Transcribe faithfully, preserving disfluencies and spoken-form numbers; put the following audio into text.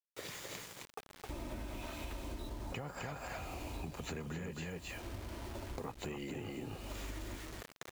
Как употреблять протеин?